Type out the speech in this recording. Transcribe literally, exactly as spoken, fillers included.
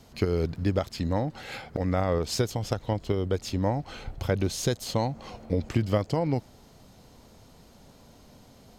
des bâtiments. On a sept cent cinquante bâtiments, près de sept cents ont plus de vingt ans. Donc